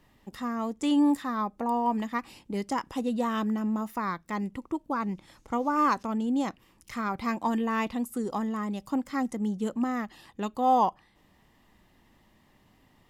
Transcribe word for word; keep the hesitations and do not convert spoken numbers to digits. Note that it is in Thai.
ข่าวจริงข่าวปลอมนะคะเดี๋ยวจะพยายามนำมาฝากกันทุกๆวันเพราะว่าตอนนี้เนี่ยข่าวทางออนไลน์ทางสื่อออนไลน์เนี่ยค่อนข้างจะมีเยอะมากแล้วก็